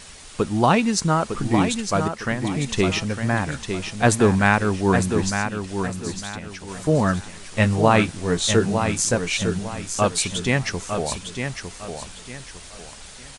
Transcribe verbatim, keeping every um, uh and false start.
But light is not but produced is by not the transmutation by the of matter, as though matter were as though matter were in substantial form, and light were a certain conception of substantial form.